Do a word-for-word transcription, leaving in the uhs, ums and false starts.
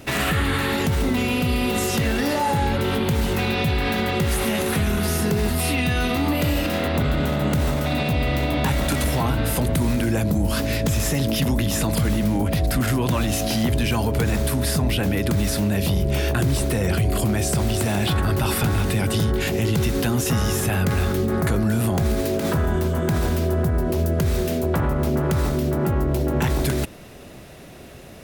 L'amour, c'est celle qui vous glisse entre les mots, toujours dans l'esquive, du genre open à tout sans jamais donner son avis. Un mystère, une promesse sans visage, un parfum interdit. Elle était insaisissable, comme le vent.